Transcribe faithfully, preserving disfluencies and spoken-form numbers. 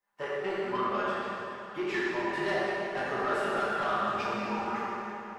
that fit your budget. Get your quote today at Progressive dot com to join the order.